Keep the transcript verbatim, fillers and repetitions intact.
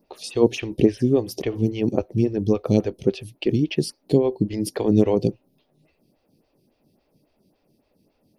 к всеобщим призывам с требованием отмены блокады против героического кубинского народа.